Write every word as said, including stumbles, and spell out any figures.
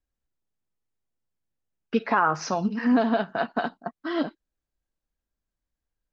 Picasso.